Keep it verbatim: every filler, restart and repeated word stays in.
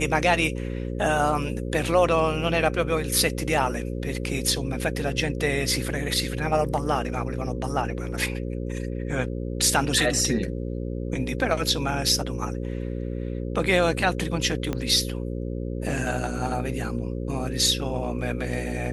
magari uh, per loro non era proprio il set ideale, perché insomma infatti la gente si, fre- si frenava dal ballare, ma volevano ballare poi alla fine stando seduti, eh sì. Quindi però insomma è stato male. Poi che, che altri concerti ho visto? Uh, vediamo, adesso me, me...